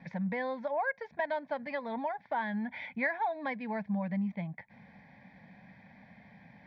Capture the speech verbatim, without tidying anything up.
some bills or to spend on something a little more fun, your home might be worth more than you think.